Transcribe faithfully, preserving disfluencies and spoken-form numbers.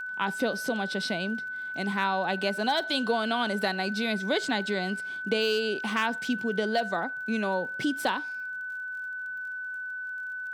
I felt so much ashamed. And how, I guess, another thing going on is that Nigerians, rich Nigerians, they have people deliver, you know, pizza